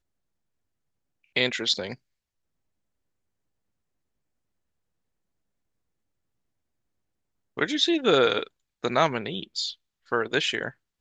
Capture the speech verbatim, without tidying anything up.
Interesting. Where'd you see the the nominees for this year?